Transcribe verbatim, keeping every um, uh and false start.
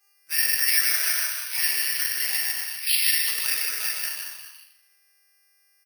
that Taylor had a different dad, because she didn't look like her like that.